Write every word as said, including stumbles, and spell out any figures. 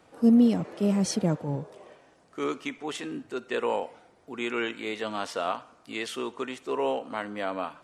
흠이 없게 하시려고 그 기쁘신 뜻대로 우리를 예정하사 예수 그리스도로 말미암아